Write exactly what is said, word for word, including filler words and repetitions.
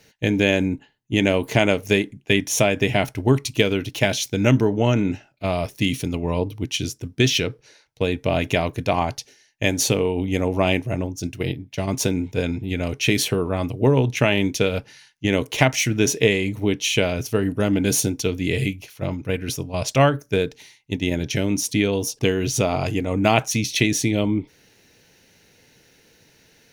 And then, you know, kind of they, they decide they have to work together to catch the number one uh, thief in the world, which is the Bishop, played by Gal Gadot. And so, you know, Ryan Reynolds and Dwayne Johnson then, you know, chase her around the world trying to, you know, capture this egg, which uh, is very reminiscent of the egg from Raiders of the Lost Ark that Indiana Jones steals. There's, uh, you know, Nazis chasing them.